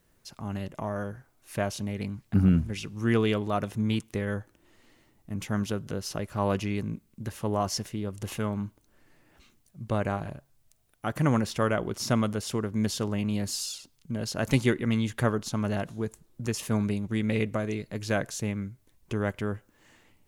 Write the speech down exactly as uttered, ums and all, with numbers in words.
on it are fascinating. Mm-hmm. Um, there's really a lot of meat there in terms of the psychology and the philosophy of the film. But uh, I kind of want to start out with some of the sort of miscellaneousness. I think you're, I mean, you've covered some of that with this film being remade by the exact same director.